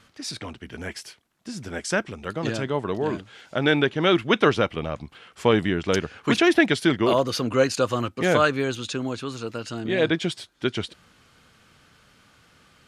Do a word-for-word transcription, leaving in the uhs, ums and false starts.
this is going to be the next. This is the next Zeppelin. They're going to yeah. take over the world. Yeah. And then they came out with their Zeppelin album five years later, which, which I think is still good. Oh, there's some great stuff on it, but yeah. five years was too much, was it, at that time? Yeah, yeah. they just, they just.